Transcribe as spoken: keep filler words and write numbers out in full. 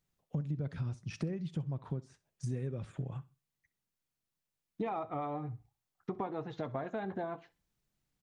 Und lieber Carsten, stell dich doch mal kurz selber vor. Ja, äh, super, dass ich dabei sein darf.